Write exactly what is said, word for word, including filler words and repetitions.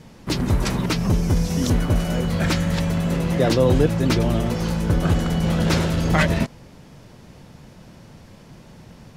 Got a little lifting going on. All right.